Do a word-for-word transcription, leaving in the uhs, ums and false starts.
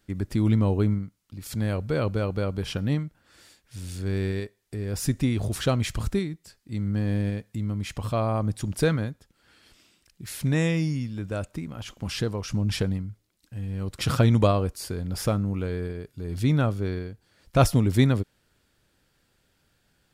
בטיול עם ההורים לפני הרבה הרבה הרבה הרבה שנים, ועשיתי חופשה משפחתית עם, עם המשפחה המצומצמת, לפני, לדעתי, משהו כמו שבע או שמונה שנים. עוד כשחיינו בארץ, נסענו לווינה, וטסנו לווינה,